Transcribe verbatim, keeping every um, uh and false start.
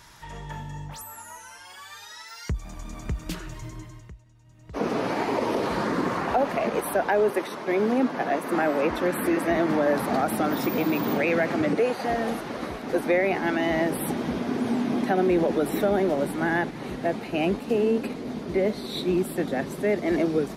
Okay, so I was extremely impressed. My waitress, Susan, was awesome. She gave me great recommendations, was very honest, telling me what was filling, what was not. That pancake dish she suggested, and it was